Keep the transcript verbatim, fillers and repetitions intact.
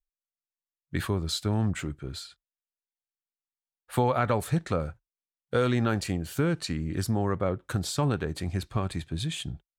before the stormtroopers. For Adolf Hitler, early nineteen thirty is more about consolidating his party's position,